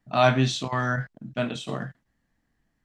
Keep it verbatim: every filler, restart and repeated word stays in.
Ivysaur, Venusaur.